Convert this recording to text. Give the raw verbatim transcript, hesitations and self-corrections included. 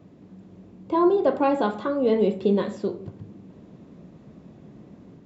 tell me the price of Tang Yuen with Peanut Soup